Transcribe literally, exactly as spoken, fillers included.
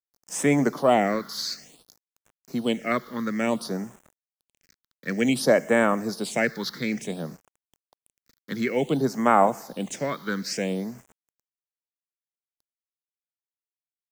Seeing the crowds, he went up on the mountain, and when he sat down, his disciples came to him. And he opened his mouth and taught them, saying,